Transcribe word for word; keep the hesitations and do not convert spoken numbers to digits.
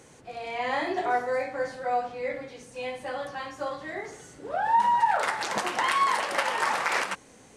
And our very first row here, would you stand, Cello Time Soldiers? Woo!